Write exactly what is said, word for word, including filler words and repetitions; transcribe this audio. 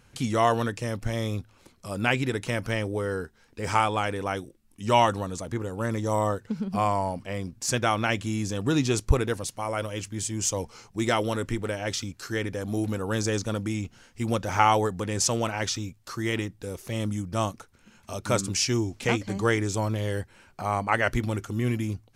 Yard runner campaign. Uh, Nike did a campaign where they highlighted like yard runners, like people that ran the yard, um, and sent out Nikes and really just put a different spotlight on H B C U. So we got one of the people that actually created that movement. Arenze is going to be, he went to Howard, but then someone actually created the FAMU Dunk uh, custom mm. shoe. Kate okay. the Great is on there. Um, I got people in the community